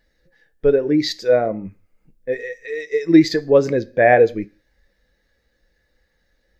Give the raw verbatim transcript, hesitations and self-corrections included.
but at least um, at least it wasn't as bad as we